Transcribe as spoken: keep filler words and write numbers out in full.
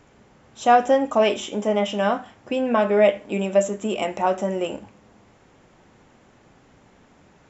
Shelton College International Queen Margaret University and Pelton Link